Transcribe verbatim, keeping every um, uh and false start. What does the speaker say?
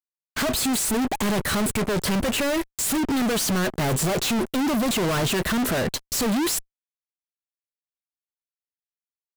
Helps you sleep at a comfortable temperature. Sleep Number smart beds let you individualize your comfort, so you